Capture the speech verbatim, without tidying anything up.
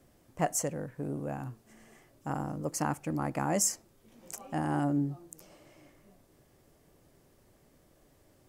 pet sitter who uh, uh, looks after my guys. Um,